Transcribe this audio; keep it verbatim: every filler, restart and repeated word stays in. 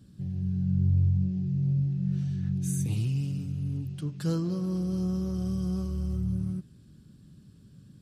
Sinto calor